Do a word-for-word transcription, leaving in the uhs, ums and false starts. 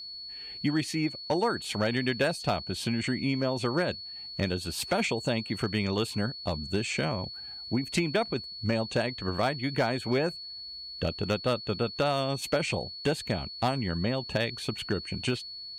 You receive alerts right on your desktop as soon as your emails are read. And as a special thank you for being a listener of this show, we've teamed up with MailTag to provide you guys with da da da da da da da special discount on your MailTag subscription. Just